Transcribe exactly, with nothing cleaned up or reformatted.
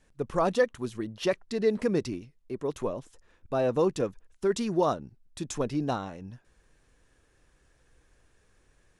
The project was rejected in committee, April twelfth, by a vote of thirty-one to twenty-nine.